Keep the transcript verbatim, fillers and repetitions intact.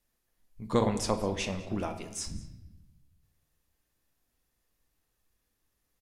Gorącował się kulawiec.